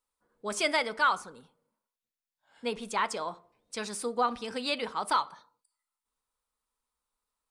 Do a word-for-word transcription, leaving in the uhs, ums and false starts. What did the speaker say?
我现在就告诉你，那批假酒就是苏光平和耶律豪造的。